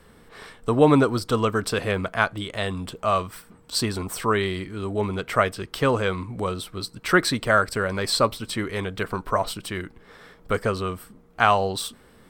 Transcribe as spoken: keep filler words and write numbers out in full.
The woman that was delivered to him at the end of season three, the woman that tried to kill him, was was the Trixie character, and they substitute in a different prostitute because of Al's